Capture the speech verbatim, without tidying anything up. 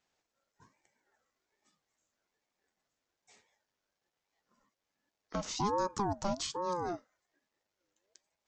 Афина, ты уточнила?